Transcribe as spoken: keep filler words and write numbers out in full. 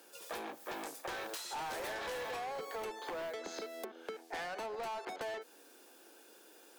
I am an echoplex, analog fed.